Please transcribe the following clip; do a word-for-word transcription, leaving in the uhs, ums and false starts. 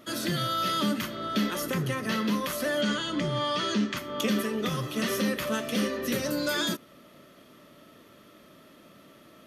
Hasta que hagamos el amor, ¿qué tengo que hacer para que entiendas?